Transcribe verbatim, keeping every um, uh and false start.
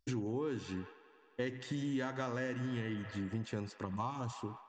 vejo hoje é que a galerinha aí de vinte anos para baixo